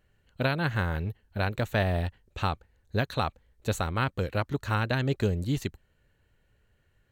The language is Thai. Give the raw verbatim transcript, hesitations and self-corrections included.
ร้านอาหารร้านกาแฟผับและคลับจะสามารถเปิดรับลูกค้าได้ไม่เกินยี่สิบ